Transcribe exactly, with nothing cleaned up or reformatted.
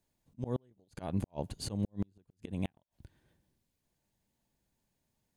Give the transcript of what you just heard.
more labels got involved, so more music was getting out.